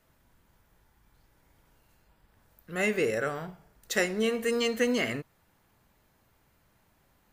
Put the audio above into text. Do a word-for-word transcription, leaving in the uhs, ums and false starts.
Ma è vero? Cioè, niente, niente, niente.